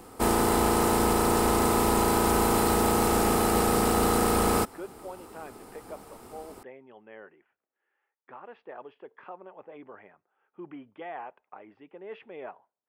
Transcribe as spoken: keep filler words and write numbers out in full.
Good point in time to pick up the full Daniel narrative. God established a covenant with Abraham, who begat Isaac and Ishmael.